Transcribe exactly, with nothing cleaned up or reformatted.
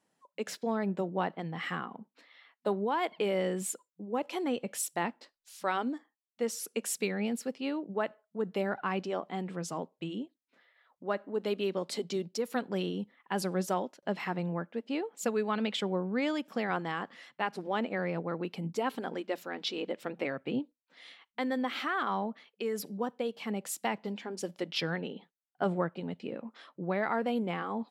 exploring the what and the how. The what is, what can they expect from this experience with you? What would their ideal end result be? What would they be able to do differently as a result of having worked with you? So we want to make sure we're really clear on that. That's one area where we can definitely differentiate it from therapy. And then the how is what they can expect in terms of the journey of working with you. Where are they now?